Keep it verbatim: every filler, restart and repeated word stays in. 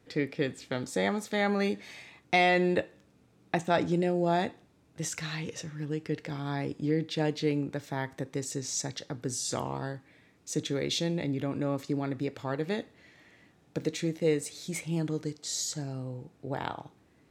two kids from Sam's family. And I thought, you know what? This guy is a really good guy. You're judging the fact that this is such a bizarre situation and you don't know if you want to be a part of it. But the truth is, he's handled it so well.